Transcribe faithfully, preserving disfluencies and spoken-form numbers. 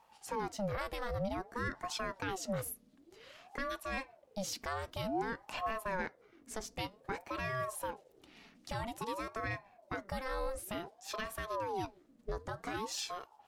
その地ならではの魅力をご紹介します。今月は石川県の金沢、そして和倉温泉、強烈リゾートは和倉温泉白鷺の湯、能登海舟、